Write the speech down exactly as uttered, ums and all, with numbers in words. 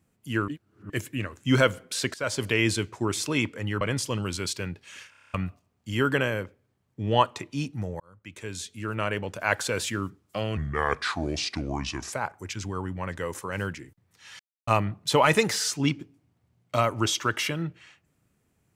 you're, if you know, if you have successive days of poor sleep and you're insulin resistant, um, you're gonna want to eat more because you're not able to access your own natural stores of fat, which is where we want to go for energy. Um, so I think sleep uh, restriction